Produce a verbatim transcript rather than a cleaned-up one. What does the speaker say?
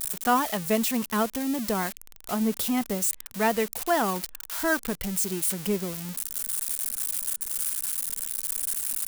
The thought of venturing out there in the dark on the campus rather quelled her propensity for giggling.